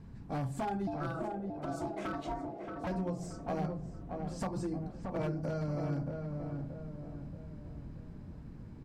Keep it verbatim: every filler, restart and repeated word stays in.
Uh, funny, uh, funny, uh, so catchy. That was uh, uh, something. Uh, uh,